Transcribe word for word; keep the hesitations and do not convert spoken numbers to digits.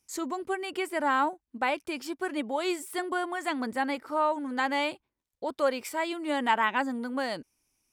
सुबुंफोरनि गेजेराव बाइक टेक्सिफोरनि बयजोंबो मोजां मोनजानायखौ नुनानै अट' रिक्शा इउनियनआ रागा जोंदोंमोन।